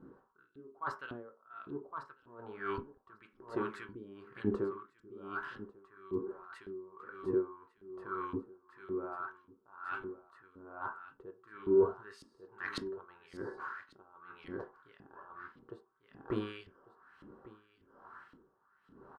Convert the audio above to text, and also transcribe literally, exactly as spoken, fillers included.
requested I uh, requested upon you to be to to be and to to uh, to to to to to to uh, to uh, to do this next coming year, next coming year. Yeah, um, just yeah, be be